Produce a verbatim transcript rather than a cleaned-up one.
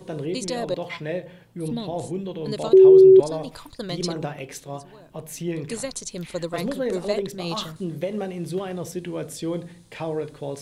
dann reden wir aber doch schnell über ein paar hundert oder ein paar tausend Dollar, die man da extra erzielen kann. Das muss man jetzt allerdings beachten, wenn man in so einer Situation Covered Calls